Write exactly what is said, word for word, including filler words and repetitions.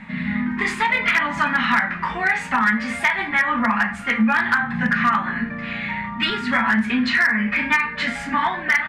The seven petals on the harp correspond to seven metal rods that run up the column. These rods, in turn, connect to small metal